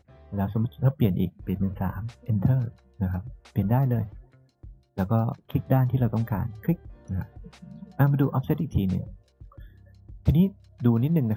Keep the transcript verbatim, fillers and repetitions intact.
แล้วสมมติถ้าเปลี่ยนอีกเปลี่ยนเป็นสาม enter นะครับเปลี่ยนได้เลยแล้วก็คลิกด้านที่เราต้องการคลิกนะครับมาดู offset อีกทีหนึ่งทีนี้ดูนิดนึงนะ